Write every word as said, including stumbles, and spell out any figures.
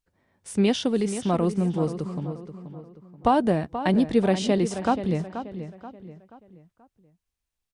смешивались с морозным воздухом. Падая, они превращались в капли,